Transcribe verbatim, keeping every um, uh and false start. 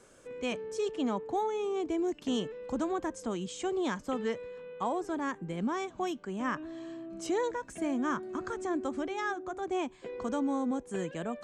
で、地域の公園へ出向き、子どもたちと一緒に遊ぶ青空出前保育や、中学生が赤ちゃんと触れ合うことで子供を持つ喜